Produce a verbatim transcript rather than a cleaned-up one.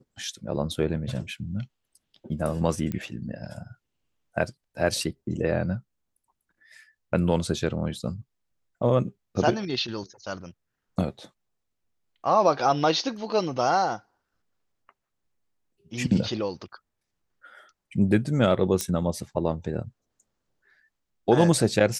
yapmıştım. Yalan söylemeyeceğim şimdi. İnanılmaz iyi bir film ya. Her, her şekliyle yani. Ben de onu seçerim o yüzden. Ama ben Sen de tabii mi Yeşil Yol seçerdin? evet. Aa bak anlaştık bu konuda ha. İyi bir Şimdi, ikili olduk. şimdi dedim ya araba sineması falan filan. Onu mu Evet. seçersin